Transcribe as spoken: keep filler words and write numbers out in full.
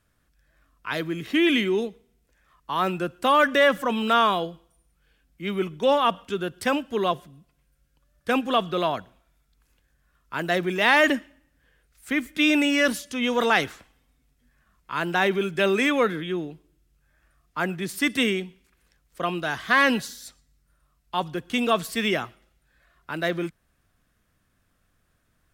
I will heal you. On the third day from now, you will go up to the temple of temple of the Lord, and I will add fifteen years to your life, and I will deliver you and the city from the hands of the king of Syria, and I will